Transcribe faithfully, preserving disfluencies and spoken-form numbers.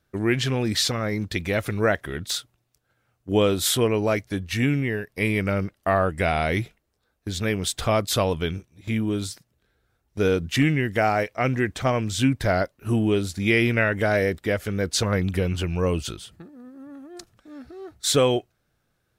originally signed to Geffen Records, was sort of like the junior A and R guy. His name was Todd Sullivan. He was the junior guy under Tom Zutaut, who was the A and R guy at Geffen that signed Guns N' Roses. So